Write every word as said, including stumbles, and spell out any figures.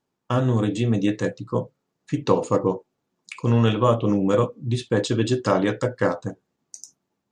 Hanno un regime dietetico fitofago, con un elevato numero di specie vegetali attaccate.